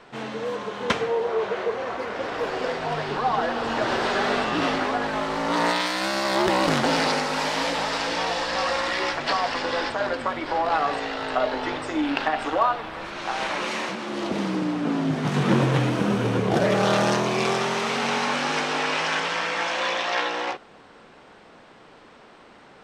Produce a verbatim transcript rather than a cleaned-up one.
twenty-four hours, uh, the G T S one.